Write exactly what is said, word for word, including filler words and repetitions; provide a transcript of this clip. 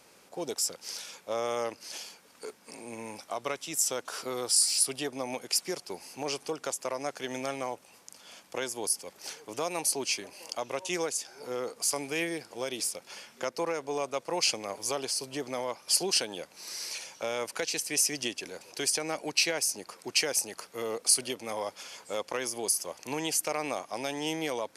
кодекса обратиться к судебному эксперту может только сторона криминального производства. В данном случае обратилась Сандеви Лариса, которая была допрошена в зале судебного слушания в качестве свидетеля. То есть она участник, участник судебного производства, но не сторона. Она не имела